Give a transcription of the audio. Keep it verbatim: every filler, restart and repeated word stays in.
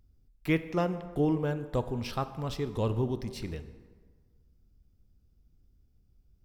কেটল্যান্ড Coleman তখন সাত মাসের গর্ভবতী ছিলেন।